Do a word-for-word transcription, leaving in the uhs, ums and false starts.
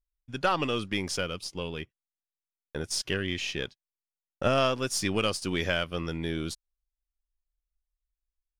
the dominoes being set up slowly. And it's scary as shit. Uh, let's see. What else do we have in the news?